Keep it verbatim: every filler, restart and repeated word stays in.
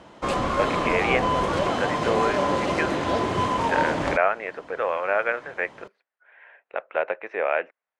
para que quede bien. Casi todos esos sitios ya se graban y eso, pero ahora hagan los efectos. La plata que se va del